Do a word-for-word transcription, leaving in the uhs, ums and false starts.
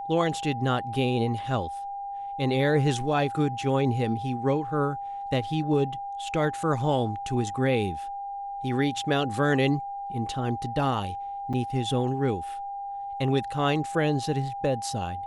Lawrence did not gain in health, and ere his wife could join him, he wrote her that he would start for home to his grave. He reached Mount Vernon in time to die neath his own roof, and with kind friends at his bedside.